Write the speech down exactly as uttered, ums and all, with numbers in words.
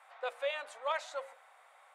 The fans rush the